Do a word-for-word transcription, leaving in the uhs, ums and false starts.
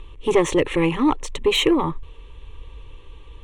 He does look very hot, to be sure.